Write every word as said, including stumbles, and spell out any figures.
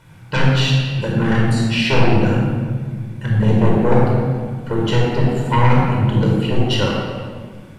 touched the man's shoulder, and they were both projected far into the future.